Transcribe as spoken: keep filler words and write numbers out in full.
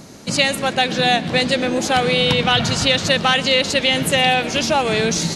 Zwycięstwa, także będziemy musieli walczyć jeszcze bardziej, jeszcze więcej w Rzeszowie już.